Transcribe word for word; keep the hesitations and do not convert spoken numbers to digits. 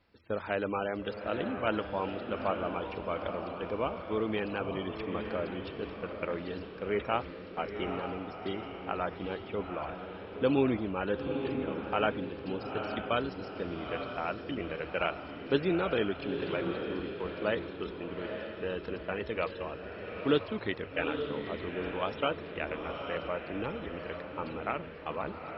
ሚስተር ኃይለማርያም ደሳለኝ ባለፈው ሐሙስ ለፓርላማቸው ባቀረቡት ዘገባ በኦሮሚያና በሌሎችም አካባቢዎች ለተፈጠረው የህዝብ ቅሬታ ፓርቲና መንግስቴ ኃላፊ ናቸው ብለዋል። ለመሆኑ ይህ ማለት ምንድነው? ኃላፊነት መውሰድ ሲባልስ እስከምን ይደርሳል? ይንደረደራል። በዚህና በሌሎችም የጠቅላይ ሚኒስትሩ ሪፖርት ላይ ሶስት እንግዶች ለትንታኔ ተጋብዘዋል። ሁለቱ ከኢትዮጵያ ናቸው። አቶ ገብሩ አስራት የአረና ትግራይ ፓርቲና የመድረክ አመራር አባል